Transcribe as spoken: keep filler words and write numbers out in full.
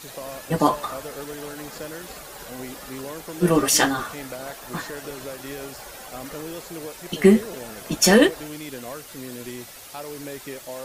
やば。うろうろしたな。行く？行っちゃう？